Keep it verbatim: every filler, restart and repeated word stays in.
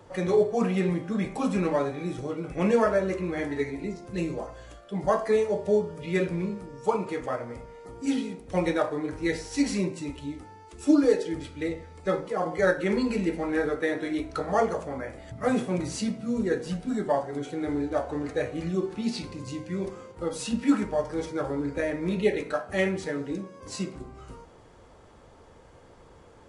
कहते Oppo Realme to भी कुछ दिनों बाद रिलीज हो, होने वाला है, लेकिन वह अभी तक रिलीज नहीं हुआ। तो हम बात करें ओप्पो रियलमी वन के बारे में। इस फोन के अंदर आपको मिलती है सिक्स इंच की फुल एच डी डिस्प्ले। जब आप गेमिंग के लिए फोन लेना चाहते हैं तो ये कमाल का फोन है। और इस फोन की सीपीयू या जीपीयू की बात करें तो उसके अंदर मिलता है आपको मिलता है हीलियो पी सिक्सटी जीपीयू। और सीपीयू की बात करें उसके अंदर आपको मिलता है मीडियाटेक का एम सेवनटीन सीपीयू।